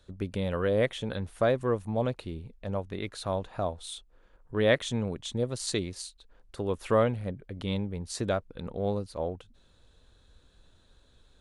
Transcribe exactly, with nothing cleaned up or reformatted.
began a reaction in favour of monarchy and of the exiled house, reaction which never ceased till the throne had again been set up in all its old